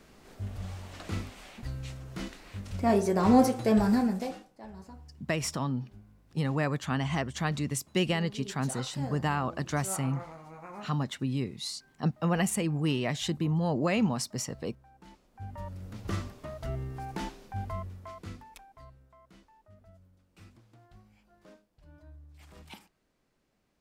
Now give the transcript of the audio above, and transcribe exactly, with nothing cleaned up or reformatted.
이제 나머지 때만 하면 돼. 잘라서. Based on, you know, where we're trying to head, we're trying to do this big energy transition without addressing how much we use. And, and when I say we, I should be more, way more specific.